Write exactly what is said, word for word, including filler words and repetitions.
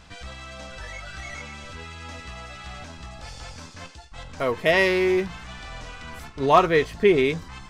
Okay. A lot of H P.